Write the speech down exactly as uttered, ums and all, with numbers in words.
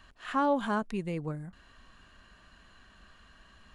How happy they were.